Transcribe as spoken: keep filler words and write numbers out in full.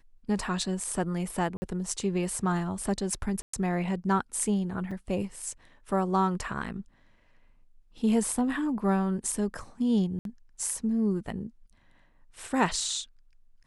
Natasha suddenly said with a mischievous smile such as Princess Mary had not seen on her face for a long time. He has somehow grown so clean, smooth, and fresh.